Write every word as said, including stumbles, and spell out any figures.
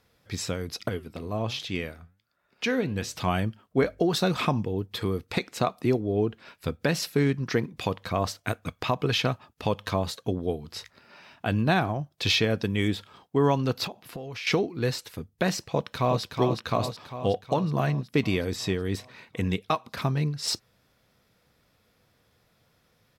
episodes over the last year. During this time, we're also humbled to have picked up the award for Best Food and Drink Podcast at the Publisher Podcast Awards. And now, to share the news, we're on the top four shortlist for Best Podcast, podcast Broadcast podcast, or podcast, Online podcast, Video podcast, Series in the upcoming